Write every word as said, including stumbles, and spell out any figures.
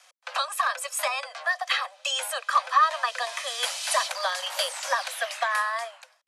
ทั้งสามสิบเซนมาตรฐานดีสุดของผ้าอนามัยกลางคืนจากลอรีเอ็กซ์หลับสบาย